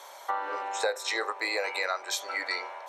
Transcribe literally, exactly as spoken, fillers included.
That's G over B, and again, I'm just muting